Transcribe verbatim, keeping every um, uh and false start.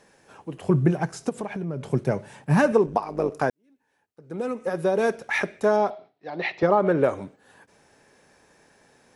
وتدخل بالعكس تفرح لما دخلتها. هذا البعض القليل قدمنا لهم اعذارات حتى يعني احتراما لهم.